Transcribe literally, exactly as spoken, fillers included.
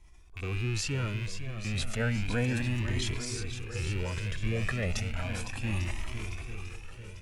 Although he was young, he was very brave and ambitious, and he wanted to be a great and powerful king.